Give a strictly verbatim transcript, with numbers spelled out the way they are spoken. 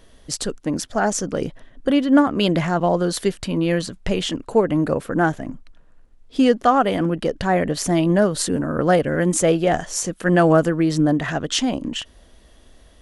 He took things placidly, but he did not mean to have all those fifteen years of patient courting go for nothing. He had thought Anne would get tired of saying no sooner or later and say yes, if for no other reason than to have a change.